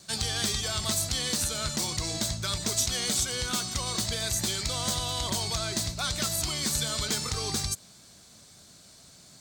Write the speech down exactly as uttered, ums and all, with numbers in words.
Nie, ja mocniej zachodu, dam huczniejszy akord pieśni nowej, a jak zły земли бруд.